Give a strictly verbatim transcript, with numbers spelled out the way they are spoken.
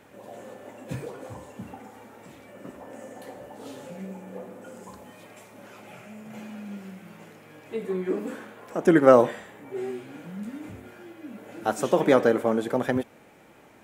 Ik doe hem. Natuurlijk wel. Ja, het staat toch op jouw telefoon, dus ik kan er geen mis.